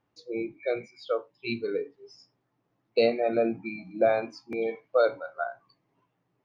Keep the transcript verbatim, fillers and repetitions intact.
Landsmead consists of three villages: ten L L B, Landsmead, Fermanagh.